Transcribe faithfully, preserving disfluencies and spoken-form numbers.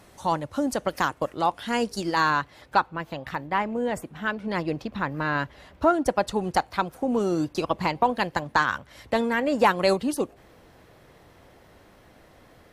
คอเนี่ยเพิ่งจะประกาศปลดล็อกให้กีฬากลับมาแข่งขันได้เมื่อสิบห้ามิถุนายนที่ผ่านมาเพิ่งจะประชุมจัดทำคู่มือเกี่ยวกับแผนป้องกันต่างๆดังนั้นเนี่ยอย่างเร็วที่สุด